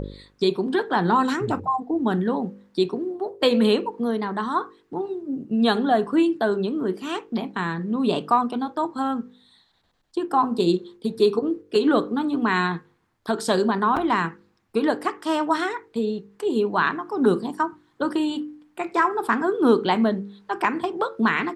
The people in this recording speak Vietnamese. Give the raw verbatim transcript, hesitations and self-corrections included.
Chị cũng rất là lo lắng cho con của mình luôn. Chị cũng muốn tìm hiểu một người nào đó, muốn nhận lời khuyên từ những người khác để mà nuôi dạy con cho nó tốt hơn. Chứ con chị thì chị cũng kỷ luật nó, nhưng mà thật sự mà nói là kỷ luật khắt khe quá thì cái hiệu quả nó có được hay không? Đôi khi các cháu nó phản ứng ngược lại mình, nó cảm thấy bất mãn, nó